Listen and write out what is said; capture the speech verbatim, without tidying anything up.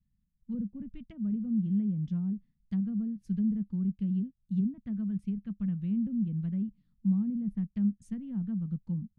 ஒரு குறிப்பிட்ட வடிவம் இல்லை என்றால் தகவல் சுதந்திர கோரிக்கையில் என்ன தகவல் சேர்க்கப்பட வேண்டும் என்பதை மாநில சட்டம் சரியாக வகுக்கும்.